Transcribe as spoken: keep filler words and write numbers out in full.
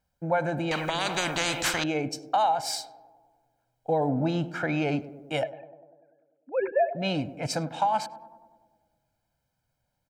whether the Imago Dei creates us or we create it. What does that mean? It's impossible.